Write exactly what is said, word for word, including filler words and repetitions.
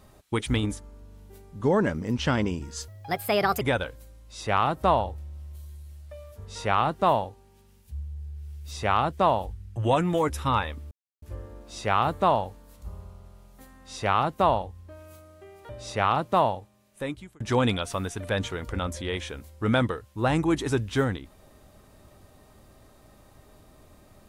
which means Gornum in Chinese. Let's say it all together. 侠盗侠盗侠盗 One more time. 侠盗侠盗侠盗 Thank you for joining us on this adventure in pronunciation. Remember, language is a journey.